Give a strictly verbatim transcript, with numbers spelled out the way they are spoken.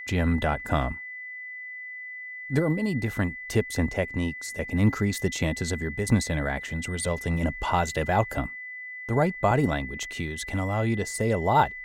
gym dot com. There are many different tips and techniques that can increase the chances of your business interactions resulting in a positive outcome. The right body language cues can allow you to say a lot